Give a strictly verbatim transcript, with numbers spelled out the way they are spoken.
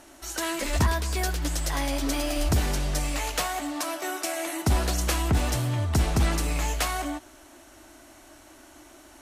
Without you beside me.